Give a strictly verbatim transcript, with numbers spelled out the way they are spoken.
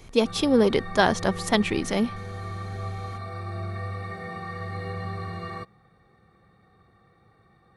The accumulated dust of centuries, eh?